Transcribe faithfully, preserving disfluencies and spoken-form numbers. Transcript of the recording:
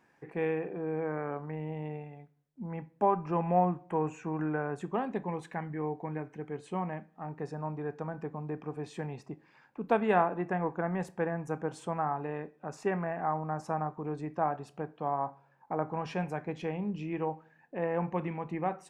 che eh, mi, mi poggio molto sul, sicuramente con lo scambio con le altre persone, anche se non direttamente con dei professionisti. Tuttavia ritengo che la mia esperienza personale, assieme a una sana curiosità rispetto a- alla conoscenza che c'è in giro, e un po' di motivazione,